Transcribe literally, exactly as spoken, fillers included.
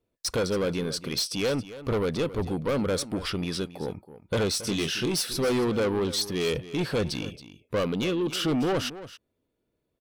— сказал один из крестьян, проводя по губам распухшим языком. «Растелешись в свое удовольствие и ходи. По мне лучше мошь».